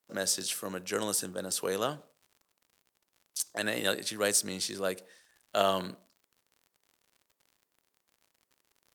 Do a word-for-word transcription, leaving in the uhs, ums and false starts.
message from a journalist in Venezuela. And you know, she writes to me and she's like, um,